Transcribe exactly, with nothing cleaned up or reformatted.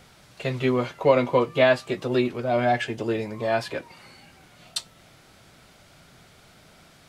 can do a quote-unquote gasket delete without actually deleting the gasket.